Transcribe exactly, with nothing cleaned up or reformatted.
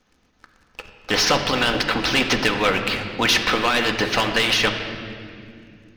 The supplement completed the work, which provided the foundation